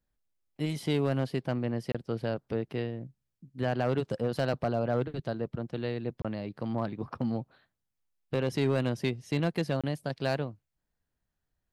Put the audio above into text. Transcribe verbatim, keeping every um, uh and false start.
Y sí, bueno, sí, también es cierto, o sea, puede que ya la bruta, o sea, la palabra brutal de pronto le, le pone ahí como algo como, pero sí, bueno, sí, sino que sea honesta, claro.